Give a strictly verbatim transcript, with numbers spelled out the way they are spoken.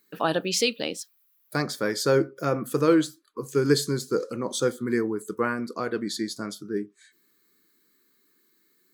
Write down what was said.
of I W C, please. Thanks, Faye. So um, for those of the listeners that are not so familiar with the brand, I W C stands for the